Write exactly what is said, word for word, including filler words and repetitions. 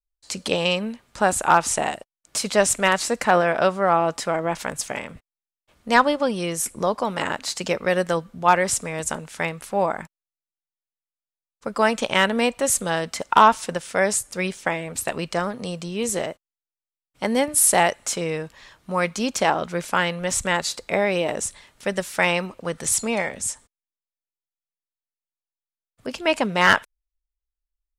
to gain plus offset to just match the color overall to our reference frame. Now we will use local match to get rid of the water smears on frame four. We're going to animate this mode to off for the first three frames that we don't need to use it, and then set to more detailed refine mismatched areas for the frame with the smears. We can make a map